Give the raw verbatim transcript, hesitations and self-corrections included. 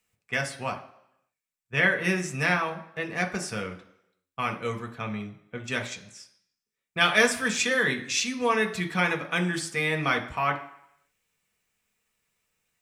guess what? There is now an episode on overcoming objections. Now, as for Sherry, she wanted to kind of understand my podcast